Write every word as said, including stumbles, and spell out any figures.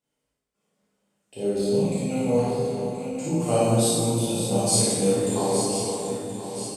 There is one university, two primary schools and one secondary college.